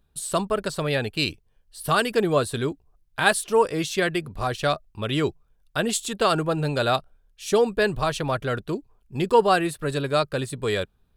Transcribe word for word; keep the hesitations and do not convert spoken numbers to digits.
సంపర్క సమయానికి, స్థానిక నివాసులు ఆస్ట్రో ఏషియాటిక్ భాష మరియు అనిశ్చిత అనుబంధం గల షోమ్పెన్ భాష మాట్లాడుతూ నికోబారీస్ ప్రజలుగా కలిసిపోయారు.